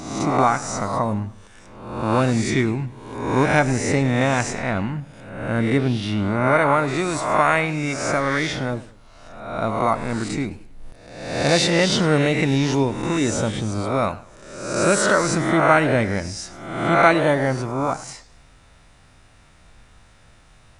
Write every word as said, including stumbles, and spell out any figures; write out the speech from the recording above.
blocks, I'll call them one and two, having the same mass m, and given g. And what I want to do is find the acceleration of, of block number two. And I should mention we're making the usual Pauli assumptions as well. So let's start with some free body diagrams. Free body diagrams of what?